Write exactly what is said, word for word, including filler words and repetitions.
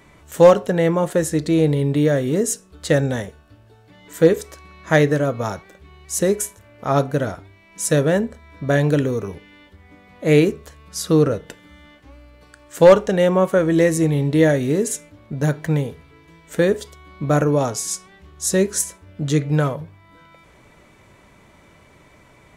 Fourth name of a city in India is Chennai. Fifth, Hyderabad. Sixth, Agra. Seventh, Bengaluru. Eighth, Surat. Fourth name of a village in India is Dhakni. Fifth, Barwas. Sixth, Jignav.